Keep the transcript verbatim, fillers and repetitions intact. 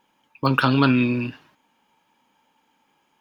บางครั้งมัน